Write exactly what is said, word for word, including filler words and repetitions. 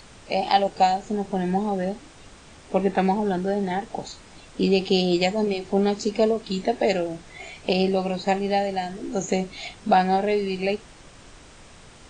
eh, alocadas si nos ponemos a ver, porque estamos hablando de Narcos y de que ella también fue una chica loquita, pero eh, logró salir adelante. Entonces van a revivir la